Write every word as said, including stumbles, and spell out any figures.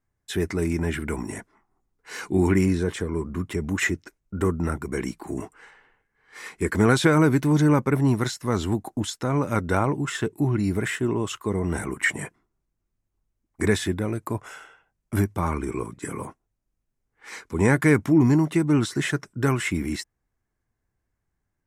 světleji než v domě. Uhlí začalo dutě bušit do dna kbelíků. Jakmile se ale vytvořila první vrstva, zvuk ustal a dál už se uhlí vršilo skoro nehlučně. Kdesi daleko vypálilo dělo. Po nějaké půl minutě byl slyšet další výstřel.